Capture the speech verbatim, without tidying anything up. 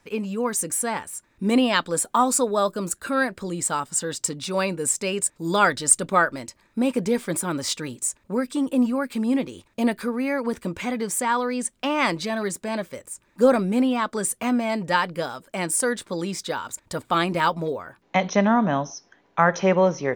in your success. Minneapolis also welcomes current police officers to join the state's largest department. Make a difference on the streets, working in your community, in a career with competitive salaries and generous benefits. Go to Minneapolis M N dot gov and search police jobs to find out more. At General Mills, our table is your